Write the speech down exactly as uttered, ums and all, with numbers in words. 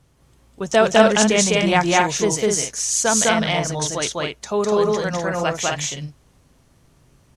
Without, Without understanding, understanding the actual physics, physics some, some animals exploit total internal, internal reflection.